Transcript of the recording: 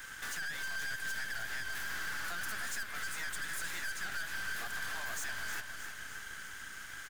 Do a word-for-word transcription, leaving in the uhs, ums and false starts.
Tam trochę ciemno, nie wiem, czy będzie coś widać, ale warto próbować.